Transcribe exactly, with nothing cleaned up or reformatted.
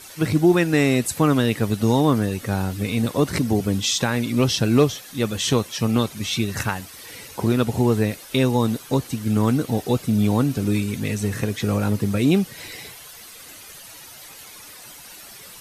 וחיבור בין צפון אמריקה ודרום אמריקה, והנה עוד חיבור בין שתיים אם לא שלוש יבשות שונות בשיר אחד. קוראים לבחור הזה אירון אוטיגנון או אוטיניון, תלוי מאיזה חלק של העולם אתם באים.